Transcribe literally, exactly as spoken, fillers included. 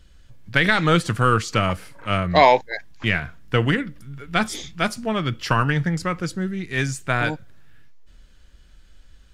They got most of her stuff. Um, oh, okay. Yeah. The weird. That's that's one of the charming things about this movie is that. Cool.